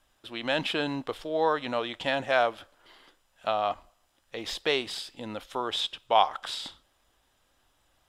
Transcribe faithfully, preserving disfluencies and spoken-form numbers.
As we mentioned before, you know, you can't have uh, a space in the first box.